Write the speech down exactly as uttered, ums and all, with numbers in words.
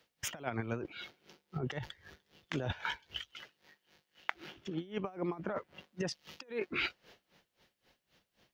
സ്ഥലമാണുള്ളത്. Okay, എന്താ ഈ ഭാഗം മാത്രം ജസ്റ്റ് ഒരു